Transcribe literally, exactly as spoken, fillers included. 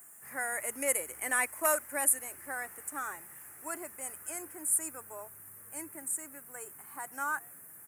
Kerr admitted, and I quote President Kerr at the time, would have been inconceivable, inconceivably had not